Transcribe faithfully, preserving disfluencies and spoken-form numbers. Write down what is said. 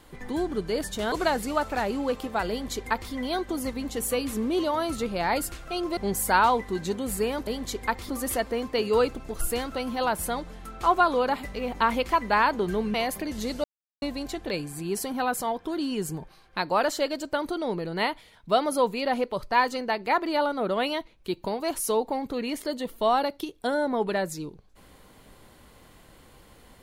Em outubro deste ano, o Brasil atraiu o equivalente a quinhentos e vinte e seis milhões de reais, em um salto de duzentos a quinhentos e setenta e oito por cento em relação ao valor arrecadado no mestre de dois mil e vinte e três, e isso em relação ao turismo. Agora chega de tanto número, né? Vamos ouvir a reportagem da Gabriela Noronha, que conversou com um turista de fora que ama o Brasil.